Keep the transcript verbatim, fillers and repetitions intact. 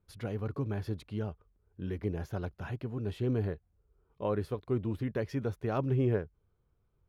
Driver کو message کیا لیکن ایسا لگتا ہے کہ وہ نشے میں ہے اور اس وقت کوئی دوسری ٹیکسی دستیاب نہیں ہے۔